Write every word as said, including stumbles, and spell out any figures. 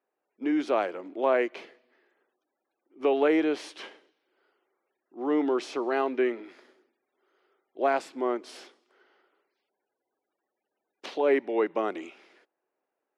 news item, like the latest rumor surrounding last month's Playboy bunny.